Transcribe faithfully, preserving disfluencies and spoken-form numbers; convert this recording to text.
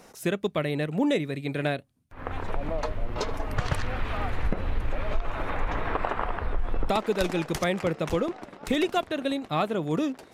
சிறப்பு படையினர் முன்னேறி வருகின்றனர். தாக்குதல்களுக்கு பயன்படுத்தப்படும் ஹெலிகாப்டர்களின் ஆதரவோடு